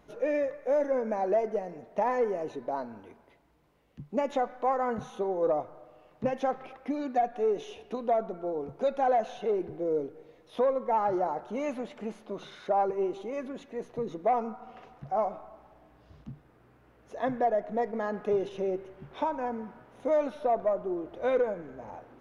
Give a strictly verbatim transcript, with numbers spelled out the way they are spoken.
az ő öröme legyen teljes bennük. Ne csak parancsszóra, ne csak küldetés tudatból, kötelességből szolgálják Jézus Krisztussal és Jézus Krisztusban a az emberek megmentését, hanem fölszabadult örömmel,